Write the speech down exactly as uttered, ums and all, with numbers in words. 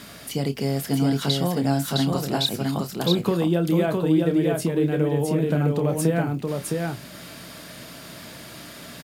ziarik ez genuen jaso, beraz, horrengoz lasai dijo. Oiko deialdia, covid hemeretziaren aro honetan antolatzea.